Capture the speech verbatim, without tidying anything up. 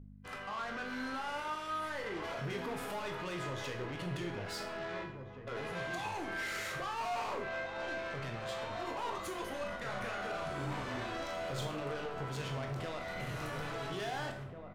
I'm alive! We've got five blaze rods, Jada. We can do this. Oh! Oh! Okay, nice. Oh, two of one! Get out, get out, get out! There's one real proposition where I can kill it. Yeah?